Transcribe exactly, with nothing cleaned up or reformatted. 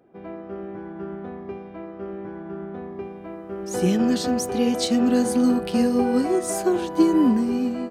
Всем нашим встречам разлуки, увы, суждены.